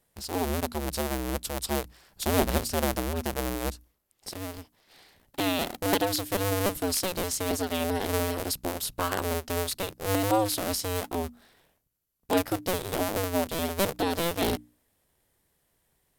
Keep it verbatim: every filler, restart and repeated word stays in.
Så er der nogen, der kommer til at vælge et, to, tre. Så vil jeg da helst have, at der er nogen, der vælger et. Selvfølgelig. Øh, nu er det jo selvfølgelig muligt for at se det i Sears Arena og alle andre sportsbarer, men det er måske nemmere så at sige at boykotte det i år, hvor det er vinter, og det ikke er